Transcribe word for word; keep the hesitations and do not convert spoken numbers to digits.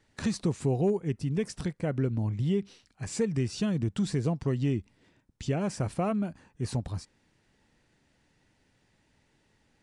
Cristoforo est inextricablement lié à celle des siens et de tous ses employés. Pia, sa femme, et son principal